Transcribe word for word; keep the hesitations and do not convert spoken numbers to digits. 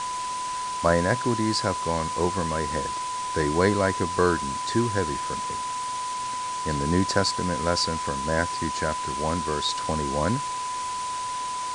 My iniquities have gone over my head. They weigh like a burden too heavy for me. In the New Testament lesson from Matthew chapter one, verse twenty-one,